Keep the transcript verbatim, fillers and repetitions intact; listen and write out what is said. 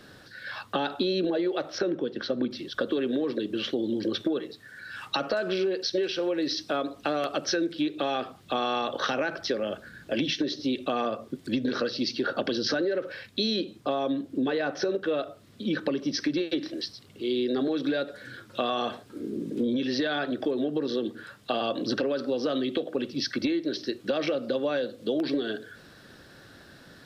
а, и мою оценку этих событий, с которой можно и, безусловно, нужно спорить. А также смешивались а, а, оценки а, а, характера, личности а, видных российских оппозиционеров и а, моя оценка их политической деятельности. И, на мой взгляд, нельзя никоим образом закрывать глаза на итог политической деятельности, даже отдавая должное